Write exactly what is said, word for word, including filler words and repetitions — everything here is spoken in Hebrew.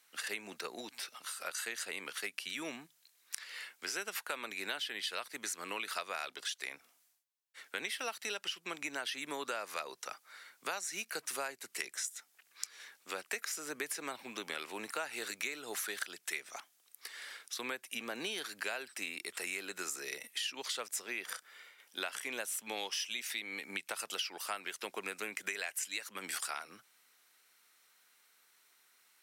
חיי מודעות, אחרי חיים, אחרי קיום, וזה דווקא מנגינה שאני שלחתי בזמנו לחווה אלברשטיין. ואני שלחתי לה פשוט מנגינה שהיא מאוד אהבה אותה, ואז היא כתבה את הטקסט. והטקסט הזה בעצם אנחנו מדברים עליו, והוא נקרא הרגל הופך לטבע. זאת אומרת, אם אני הרגלתי את הילד הזה, שהוא עכשיו צריך להכין לעצמו שליפים מתחת לשולחן ויכתוב כל מיני דברים כדי להצליח במבחן,